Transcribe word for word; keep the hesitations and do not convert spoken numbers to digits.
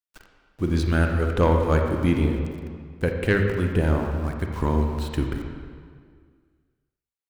with his manner of dog-like obedience, got carefully down like a crone stooping.